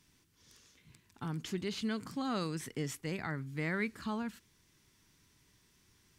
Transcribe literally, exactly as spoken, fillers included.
Um, traditional clothes is they are very colorful.